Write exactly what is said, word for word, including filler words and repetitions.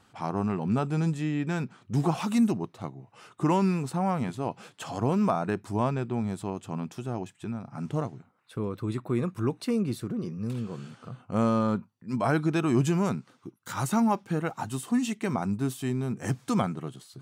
발언을 넘나드는지는 누가 확인도 못하고 그런 상황에서 저런 말에 부안해동해서 저는 투자하고 싶지는 않더라고요. 저 도지코인은 블록체인 기술은 있는 겁니까? 어, 말 그대로 요즘은 가상화폐를 아주 손쉽게 만들 수 있는 앱도 만들어졌어요.